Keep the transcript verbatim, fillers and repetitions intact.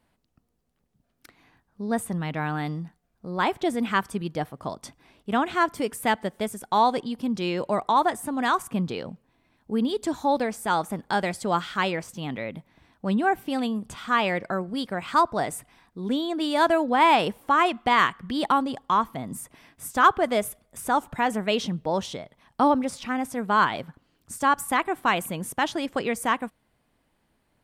Listen, my darling, life doesn't have to be difficult. You don't have to accept that this is all that you can do or all that someone else can do. We need to hold ourselves and others to a higher standard. When you are feeling tired or weak or helpless, lean the other way, fight back, be on the offense. Stop with this self-preservation bullshit. Oh, I'm just trying to survive. Stop sacrificing, especially if what you're sacrificing